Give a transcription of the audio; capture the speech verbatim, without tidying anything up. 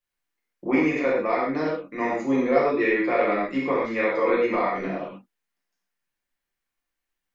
Winifred Wagner non fu in grado di aiutare l'antico ammiratore di Wagner.